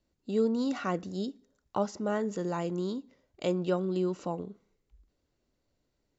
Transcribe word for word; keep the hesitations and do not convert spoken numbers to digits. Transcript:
Yuni Hadi Osman Zailani and Yong Lew Foong